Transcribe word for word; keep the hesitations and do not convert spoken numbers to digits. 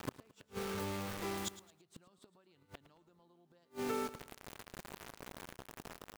conversation. So when I get to know somebody and, and know them a little bit,